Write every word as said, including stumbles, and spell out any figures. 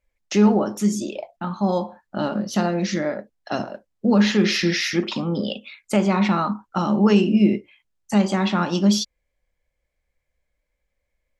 只有我自己，然后呃，相当于是呃卧室是十平米，再加上呃卫浴，再加上一个